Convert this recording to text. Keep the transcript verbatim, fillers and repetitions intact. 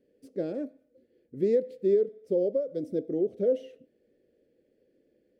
geben, wird dir zu oben, wenn du es nicht gebraucht hast,